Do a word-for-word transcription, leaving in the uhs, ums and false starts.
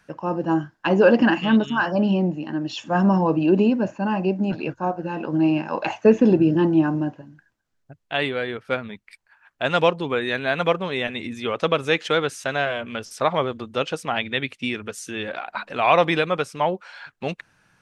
الايقاع بتاعها. عايزه اقولك انا احيانا بسمع م- اغاني هندي، انا مش فاهمه هو بيقول ايه، بس انا عاجبني الايقاع بتاع الاغنيه او احساس اللي بيغني عامه. ايوه ايوه فاهمك. انا برضو ب... يعني انا برضو يعني يعتبر زيك شويه، بس انا الصراحه ما بقدرش اسمع اجنبي كتير، بس العربي لما بسمعه ممكن